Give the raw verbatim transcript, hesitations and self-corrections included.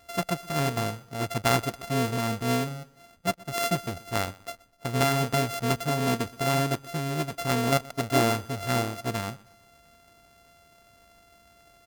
Let the fibre which about it feeds my being, let the city thought of my base metal may destroy the key that can lock the door to hell without.